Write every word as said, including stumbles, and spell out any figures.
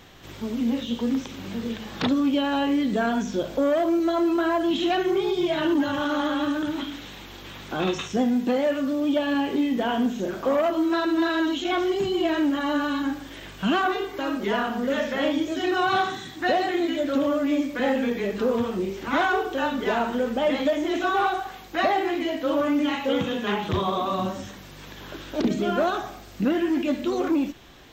Då jag vill dansa, oh mamma dice mia ho sempre voluto il danza, oh mamma dice mia Harta diavolo bellissimo, perché perché torni, harta diavolo bellissimo, perché torni a casa tua. Mi spiego? Perché torni.